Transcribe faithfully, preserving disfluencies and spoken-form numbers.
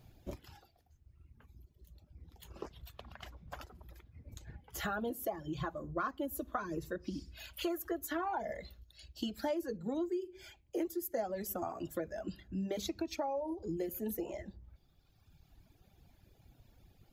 Tom and Sally have a rockin' surprise for Pete. His guitar. He plays a groovy Interstellar song for them. Mission Control listens in.